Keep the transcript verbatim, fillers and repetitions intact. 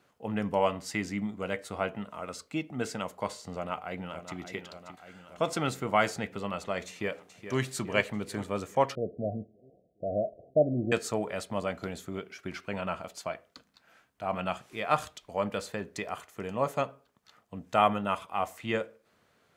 um den Bauern C sieben überdeckt zu halten, aber das geht ein bisschen auf Kosten seiner eigenen Aktivität. Trotzdem ist es für Weiß nicht besonders leicht, hier durchzubrechen bzw. Fortschritt zu machen. Daher stabilisiert So erstmal sein Königsflügel, spielt Springer nach F zwei. Dame nach E acht, räumt das Feld D acht für den Läufer und Dame nach A vier